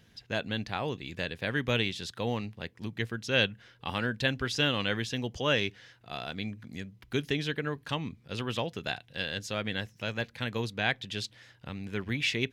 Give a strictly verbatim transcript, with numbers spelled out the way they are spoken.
to that mentality that if everybody's just going, like Luke Gifford said, one hundred ten percent on every single play, uh, I mean, you know, good things are going to come as a result of that. And so, I mean, I th- that kind of goes back to just um, the reshape